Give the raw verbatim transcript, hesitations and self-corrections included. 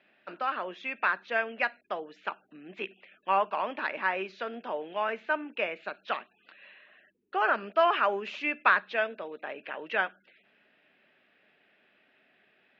《多後書》八章一到十五節，我講題係信徒愛心嘅實在。《哥林多後書》八章到第九章，